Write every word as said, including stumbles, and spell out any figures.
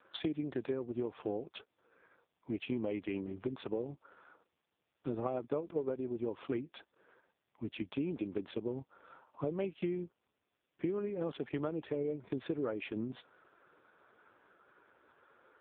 proceeding to deal with your fault, which you may deem invincible, as I have dealt already with your fleet, which you deemed invincible, I make you, purely out of humanitarian considerations,